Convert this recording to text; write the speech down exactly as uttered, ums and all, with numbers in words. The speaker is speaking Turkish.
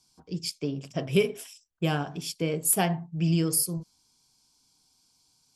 Hiç değil tabii. Ya işte sen biliyorsun